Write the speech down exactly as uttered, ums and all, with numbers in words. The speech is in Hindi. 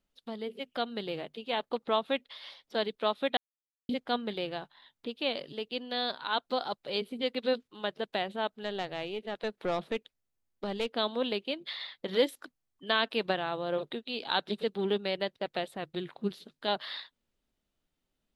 वाले से कम मिलेगा, ठीक है, आपको प्रॉफिट, सॉरी प्रॉफिट से कम मिलेगा, ठीक है। लेकिन अ, आप, आप ऐसी जगह पे मतलब पैसा अपना लगाइए जहाँ पे प्रॉफिट भले कम हो लेकिन रिस्क ना के बराबर हो, क्योंकि आप जैसे बोले मेहनत का पैसा है, बिल्कुल सबका